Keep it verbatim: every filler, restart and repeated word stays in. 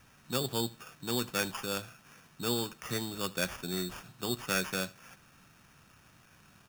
No hope, no adventure, no kings or destinies, no treasure,